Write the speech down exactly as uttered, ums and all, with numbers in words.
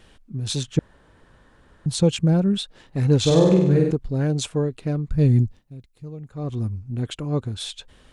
Missus Jones in such matters, and has already made the plans for a campaign at Killancodlem next August.